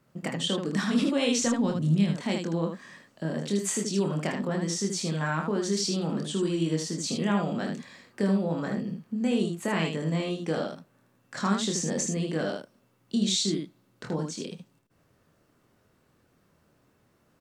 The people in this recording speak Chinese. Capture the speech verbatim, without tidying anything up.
感受不到，因为生活里面有太多呃，就是刺激我们感官的事情啦，或者是吸引我们注意力的事情，让我们跟我们内在的那一个 consciousness 那个意识脱节。